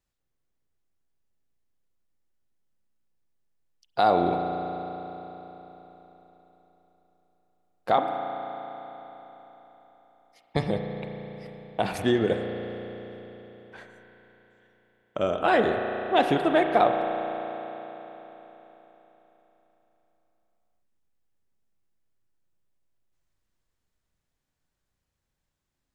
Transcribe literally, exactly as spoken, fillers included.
Ah, o cabo? A fibra. Ah, aí. Mas fibra também é cabo.